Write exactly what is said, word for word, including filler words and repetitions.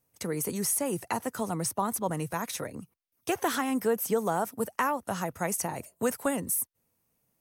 factories that use safe, ethical, and responsible manufacturing. Get the high-end goods you'll love without the high price tag with Quince.